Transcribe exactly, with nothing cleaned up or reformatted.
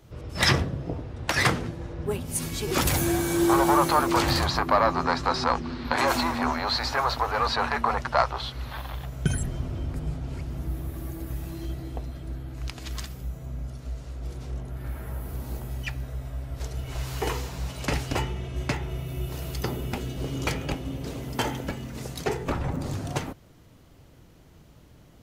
O laboratório pode ser separado da estação. Reative-o e os sistemas poderão ser reconectados.